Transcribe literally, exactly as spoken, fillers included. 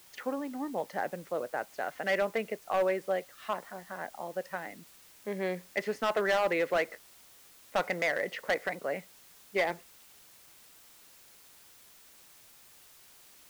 it's totally normal to ebb and flow with that stuff. And I don't think it's always like hot, hot, hot all the time. Mm-hmm. It's just not the reality of like fucking marriage, quite frankly. Yeah.